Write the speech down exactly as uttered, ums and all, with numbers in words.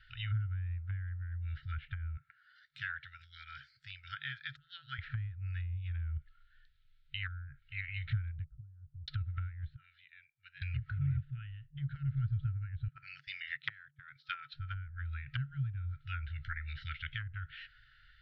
You have a very, very well fleshed out character with a lot of themes. It, it's a lot like Fate in the, you know, you're, you you kind of declare some stuff about yourself and within you codify it. You codify some stuff about yourself within the theme of your character and stuff. So that really, that really does lend to a pretty well fleshed out character.